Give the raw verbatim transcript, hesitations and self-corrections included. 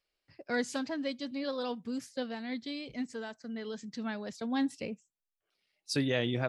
or sometimes they just need a little boost of energy. And so that's when they listen to my Wisdom Wednesdays. So yeah, you have